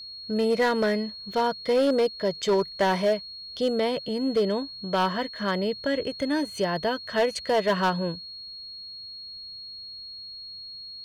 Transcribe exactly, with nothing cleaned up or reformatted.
मेरा मन वाकई में कचोटता है कि मैं इन दिनों बाहर खाने पर इतना ज्यादा खर्च कर रहा हूँ।